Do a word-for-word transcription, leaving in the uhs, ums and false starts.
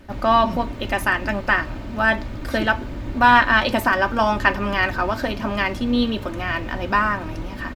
แล้วก็พวกเอกสารต่างๆว่าเคยรับว่าเอกสารรับรองการทำงานค่ะว่าเคยทำงานที่นี่มีผลงานอะไรบ้างอะไรเงี้ยค่ะ